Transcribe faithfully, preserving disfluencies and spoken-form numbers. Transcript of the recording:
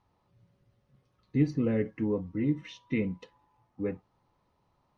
This led to a brief stint with